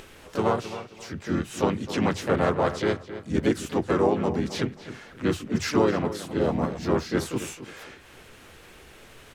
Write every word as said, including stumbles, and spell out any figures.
var. Çünkü son iki maçı Fenerbahçe yedek stoperi olmadığı için biliyorsun üçlü oynamak istiyor ama Jorge Jesus